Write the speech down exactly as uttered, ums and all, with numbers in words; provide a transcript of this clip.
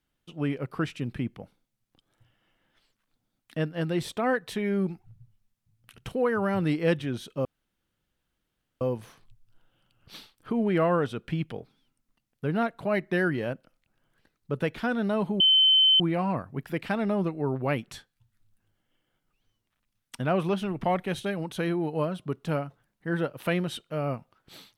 a Christian people. And and they start to toy around the edges of, of who we are as a people. They're not quite there yet, but they kind of know who we are. We, they kind of know that we're white. And I was listening to a podcast today. I won't say who it was, but uh, here's a famous uh,